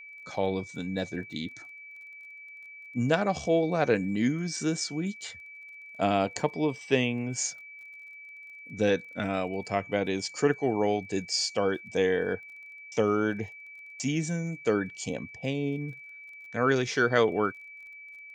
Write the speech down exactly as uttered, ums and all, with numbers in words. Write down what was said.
Call of the Netherdeep. Not a whole lot of news this week. Uh, a couple of things that uh, we'll talk about is Critical Role did start their third season, third campaign. Not really sure how it worked.